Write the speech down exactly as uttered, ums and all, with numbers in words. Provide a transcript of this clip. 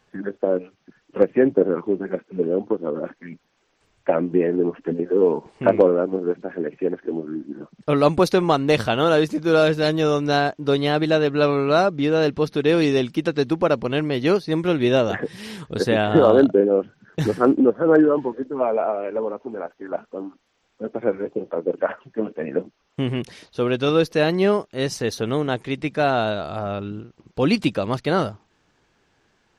elecciones tan recientes del juez de Castilla y León, pues la verdad es que también hemos tenido que acordarnos de estas elecciones que hemos vivido. Os lo han puesto en bandeja, ¿no? La habéis titulado este año Doña, Doña Ávila de bla, bla, bla, viuda del postureo y del quítate tú para ponerme yo, siempre olvidada. O sea... Efectivamente, nos, nos, han, nos han ayudado un poquito a la elaboración de las filas con estas elecciones tan cerca que hemos tenido. Uh-huh. Sobre todo este año es eso, ¿no? Una crítica al... política, más que nada.